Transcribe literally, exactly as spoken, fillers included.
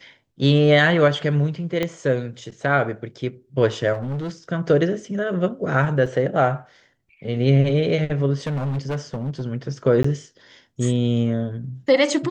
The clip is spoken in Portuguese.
E ah, eu acho que é muito interessante, sabe? Porque, poxa, é um dos cantores assim da vanguarda, sei lá. Ele revolucionou muitos assuntos, muitas coisas. E Seria tipo